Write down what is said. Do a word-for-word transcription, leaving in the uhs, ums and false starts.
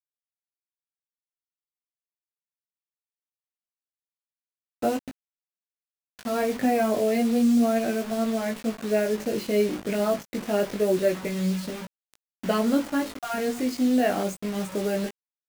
Harika ya. O evin var, araban var. Çok güzel bir şey, rahat bir tatil olacak benim için. Damlataş mağarası için de astım hastalarını